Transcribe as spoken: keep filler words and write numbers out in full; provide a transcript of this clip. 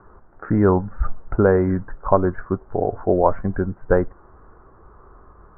Fields played college football for Washington State.